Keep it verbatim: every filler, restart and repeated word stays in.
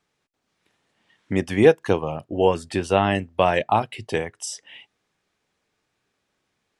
Medvedkovo was designed by architects